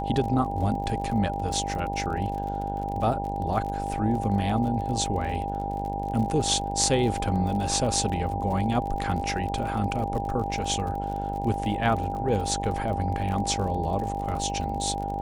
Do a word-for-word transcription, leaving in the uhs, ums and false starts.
He did not want to commit this treachery, but luck threw the man in his way, and this saved him the necessity of going up country to hunt up a purchaser, with the added risk of having to answer a lot of questions.